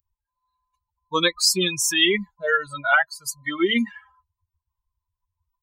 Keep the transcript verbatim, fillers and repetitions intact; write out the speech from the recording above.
Linux C N C, there's an Axis G U I.